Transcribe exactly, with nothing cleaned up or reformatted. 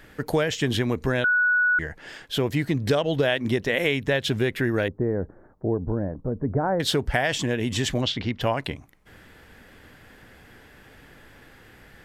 questions in with Brent here. So if you can double that and get to eight, that's a victory right there for Brent. But the guy is so passionate, he just wants to keep talking.